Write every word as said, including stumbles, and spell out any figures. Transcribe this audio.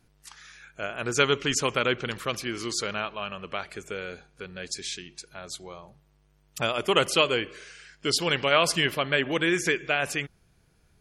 Uh, and as ever, please hold that open in front of you. There's also an outline on the back of the, the notice sheet as well. Uh, I thought I'd start, though, this morning by asking you, if I may, what is it that in